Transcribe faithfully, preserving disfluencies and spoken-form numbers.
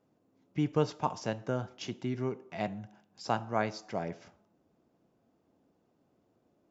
People's Park Centre Chitty Road and Sunrise Drive